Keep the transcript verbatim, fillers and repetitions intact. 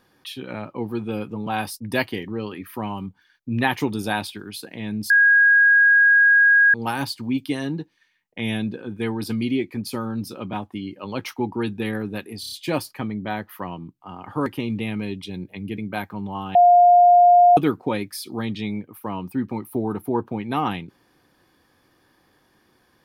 uh, over the, the last decade, really, from natural disasters. And last weekend, and there was immediate concerns about the electrical grid there that is just coming back from uh, hurricane damage and, and getting back online. Other quakes ranging from three point four to four point nine.